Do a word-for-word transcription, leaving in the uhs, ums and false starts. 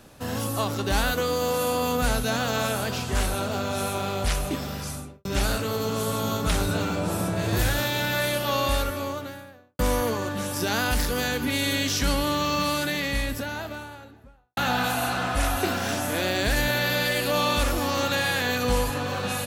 آخ در اومدش کرد در اومدش ای قربونه زخم پیشونی تبل ای قربونه